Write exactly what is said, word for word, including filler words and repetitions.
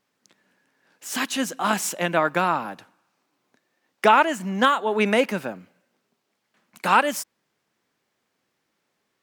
Such is us and our God. God is not what we make of him. God is